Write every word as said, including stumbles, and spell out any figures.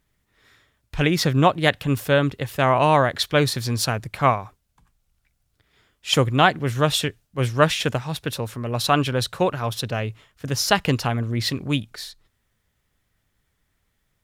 Police have not yet confirmed if there are explosives inside the car. Suge Knight was rushed, was rushed to the hospital from a Los Angeles courthouse today for the second time in recent weeks.